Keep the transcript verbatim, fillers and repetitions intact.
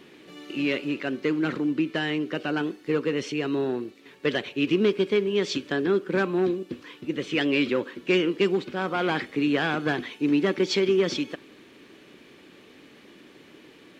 y, y canté una rumbita en catalán, creo que decíamos, ¿verdad? Y dime qué tenía Gitano Ramón, y decían ellos, que, que gustaba a las criadas, y mira qué sería Gitano.